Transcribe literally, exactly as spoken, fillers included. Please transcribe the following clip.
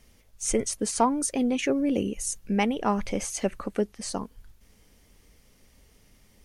Since the song's initial release, many artists have covered the song.